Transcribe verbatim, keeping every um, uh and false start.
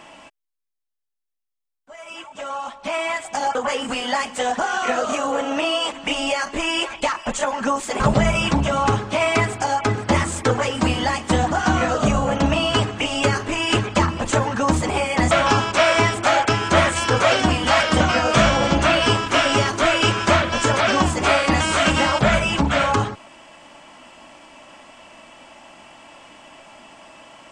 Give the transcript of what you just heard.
The way we like to, girl, you and me, V I P, got Patron Goose and I wave your hands up. That's the way we like to, girl, you and me, V I P, got Patron Goose and hands up. Hands up, that's the way we like to, girl, you and me, V I P, got Patron Goose and hands up. Now wave your